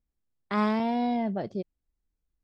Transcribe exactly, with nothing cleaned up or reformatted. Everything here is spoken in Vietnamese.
À vậy thì